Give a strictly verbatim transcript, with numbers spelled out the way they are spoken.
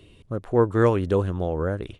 My poor girl, you know him already.